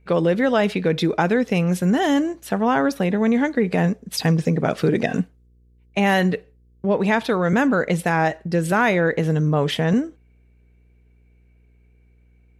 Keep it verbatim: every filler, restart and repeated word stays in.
go live your life, you go do other things. And then several hours later, when you're hungry again, it's time to think about food again. And what we have to remember is that desire is an emotion.